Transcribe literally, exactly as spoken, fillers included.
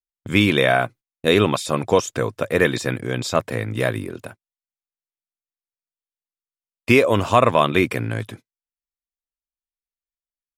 Viileää ja ilmassa on kosteutta edellisen yön sateen jäljiltä. Tie on harvaan liikennöity.